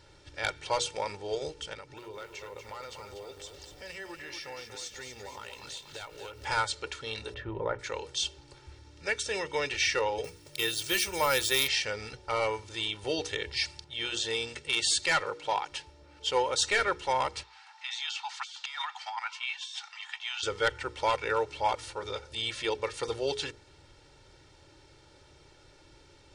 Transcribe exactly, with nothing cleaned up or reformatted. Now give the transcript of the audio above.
at plus one volt and a blue electrode at minus one volt. And here we're just showing the streamlines that would pass between the two electrodes. Next thing we're going to show is visualization of the voltage using a scatter plot. So a scatter plot is useful for scalar quantities. You could use a vector plot, arrow plot for the, the E field, but for the voltage